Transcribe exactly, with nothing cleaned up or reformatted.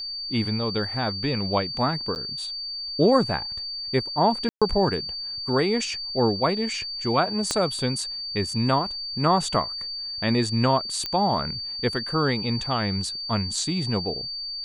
even though there have been white blackbirds, or that, if often reported, grayish or whitish gelatinous substance is not nostoc and is not spawn if occurring in times unseasonable.